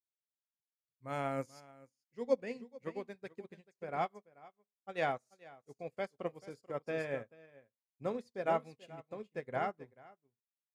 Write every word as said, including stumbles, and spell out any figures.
Mas jogou bem, jogou dentro daquilo que a gente esperava. Aliás, eu confesso pra vocês que eu até não esperava um time tão integrado.